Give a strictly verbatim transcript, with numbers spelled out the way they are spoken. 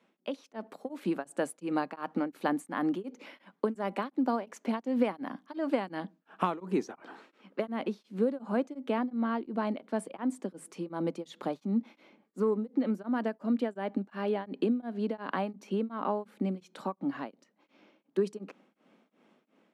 echter Profi, was das Thema Garten und Pflanzen angeht, unser Gartenbauexperte Werner. Hallo Werner. Hallo Gesa. Werner, ich würde heute gerne mal über ein etwas ernsteres Thema mit dir sprechen. So mitten im Sommer, da kommt ja seit ein paar Jahren immer wieder ein Thema auf, nämlich Trockenheit. Durch den